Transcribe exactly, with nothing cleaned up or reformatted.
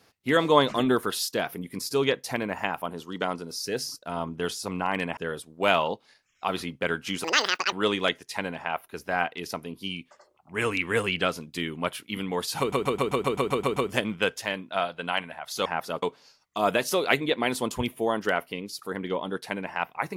Here I'm going under for Steph, and you can still get ten and a half on his rebounds and assists. Um, there's some nine and a half there as well. Obviously, better juice. I really like the ten and a half because that is something he really, really doesn't do much, even more so than the ten, uh, the nine and a half. So half out. Uh, that's still I can get minus one twenty-four on DraftKings for him to go under ten and a half. I think.